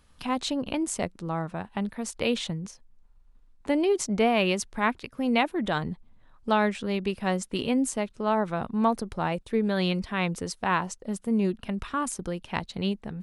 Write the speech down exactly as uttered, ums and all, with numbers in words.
catching insect larvae and crustaceans. The newt's day is practically never done, largely because the insect larvae multiply three million times as fast as the newt can possibly catch and eat them.